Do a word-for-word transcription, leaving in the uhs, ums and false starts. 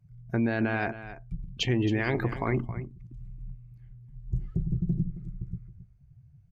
and then uh, changing the anchor point.